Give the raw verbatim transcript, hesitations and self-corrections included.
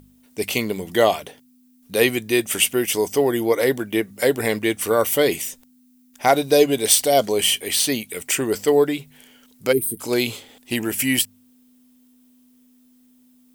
the kingdom of God. David did for spiritual authority what Abraham did for our faith. How did David establish a seat of true authority? Basically, he refused